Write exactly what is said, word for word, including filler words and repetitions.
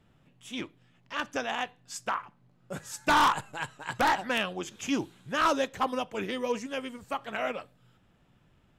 Cute. After that, stop. Stop. Batman was cute. Now they're coming up with heroes you never even fucking heard of.